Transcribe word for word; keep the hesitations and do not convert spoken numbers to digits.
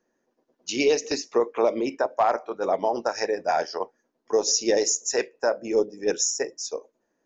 Ĝi estis proklamita parto de la Monda Heredaĵo pro sia escepta biodiverseco.